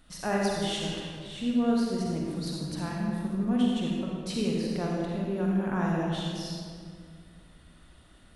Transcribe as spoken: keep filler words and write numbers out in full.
His eyes were shut. She was listening for some time, for the moisture of tears gathered heavy on her eyelashes.